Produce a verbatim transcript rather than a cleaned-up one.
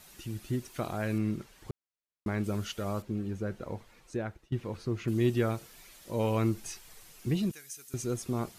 Aktivitätsverein gemeinsam starten. Ihr seid auch sehr aktiv auf Social Media und mich interessiert es erstmal,